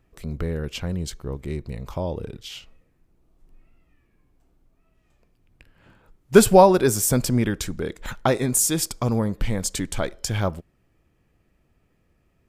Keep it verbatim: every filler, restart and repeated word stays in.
bear a Chinese girl gave me in college. This wallet is a centimeter too big. I insist on wearing pants too tight to have